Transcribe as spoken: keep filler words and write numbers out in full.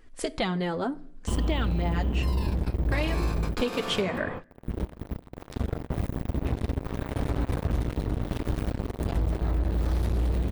Sit down, Ella. Sit down, Madge. Graham, take a chair.